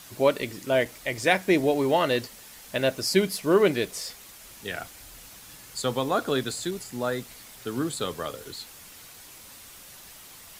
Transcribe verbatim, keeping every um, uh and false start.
what ex like exactly what we wanted, and that the suits ruined it. Yeah. So, but luckily the suits like the Russo brothers.